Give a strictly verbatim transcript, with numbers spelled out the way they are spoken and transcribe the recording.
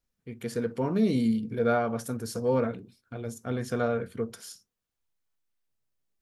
eh, que se le pone y le da bastante sabor al- a las- a la ensalada de frutas.